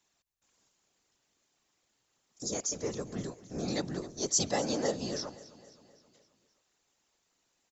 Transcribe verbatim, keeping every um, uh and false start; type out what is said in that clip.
Я тебя люблю, не люблю, я тебя ненавижу.